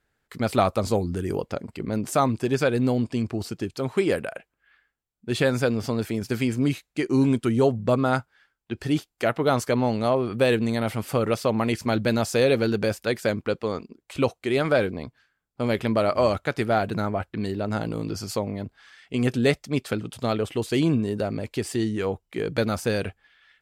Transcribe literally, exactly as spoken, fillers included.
med Zlatans ålder i åtanke. Men samtidigt så är det någonting positivt som sker där. Det känns ändå som det finns. Det finns mycket ungt att jobba med. Du prickar på ganska många av värvningarna från förra sommaren. Ismail Benazer är väl det bästa exemplet på en klockren värvning. Som verkligen bara ökat i värde när han varit i Milan här nu under säsongen. Inget lätt mittfält för Tonali att slå sig in i där med Kessie och Benazer.